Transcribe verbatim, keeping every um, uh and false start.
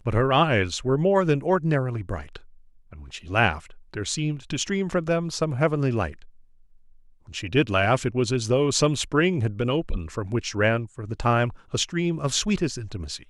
but her eyes were more than ordinarily bright, and when she laughed, there seemed to stream from them some heavenly light. When she did laugh, it was as though some spring had been opened, from which ran for the time a stream of sweetest intimacy.